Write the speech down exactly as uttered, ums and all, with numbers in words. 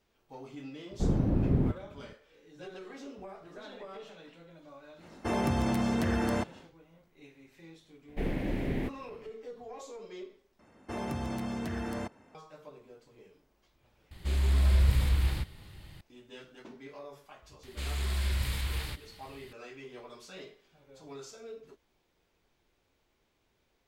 But he names the word clear. Is that the reason why? The reason why? Are you talking about Alice? With him if he fails to do. No, no, it, it could also mean effort to get to him. It, there, there could be other factors. You may not just follow me, but I even hear what I'm saying. Okay. So when the seven.